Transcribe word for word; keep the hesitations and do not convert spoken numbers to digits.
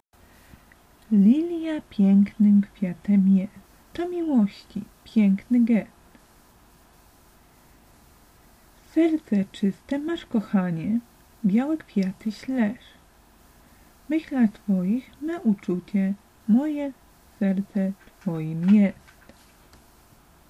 Lilia pięknym kwiatem je, to miłości piękny get. Serce czyste masz, kochanie, białe kwiaty ślesz. W myślach twoich me uczucie, moje serce twoim jest.